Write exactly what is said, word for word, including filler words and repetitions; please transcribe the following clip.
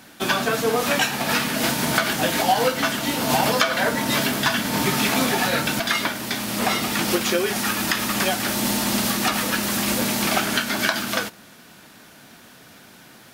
Manchester was it? Like all of it, all of it, everything. You keep doing it. Put chili? Yeah.